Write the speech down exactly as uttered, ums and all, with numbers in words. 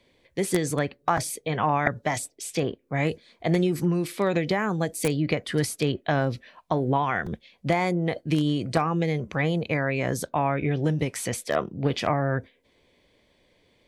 This is like us in our best state, right? And then you've moved further down. Let's say you get to a state of alarm. Then the dominant brain areas are your limbic system, which are